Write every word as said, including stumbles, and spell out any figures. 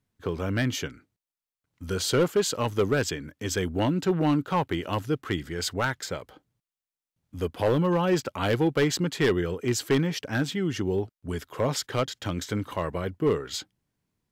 dimension. The surface of the resin is a one-to-one copy of the previous wax-up. The polymerized I V O base material is finished as usual with cross-cut tungsten carbide burrs.